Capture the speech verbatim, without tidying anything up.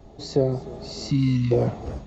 Вся серия.